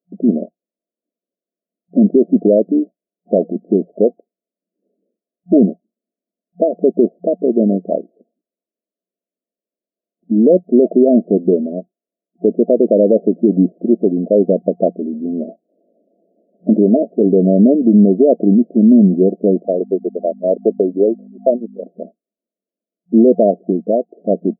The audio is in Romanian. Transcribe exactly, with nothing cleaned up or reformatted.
Cine? În ce situații sau cu ce scop? unu. Ca să te scape de necaz. Lot locuia în Sodoma, societate care avea să fie distrusă din cauza păcatului din ea. Într-un astfel de moment, Dumnezeu a trimis un înger să-l salve de la moarte pe el și familia sa. Lot a ascultat, s-a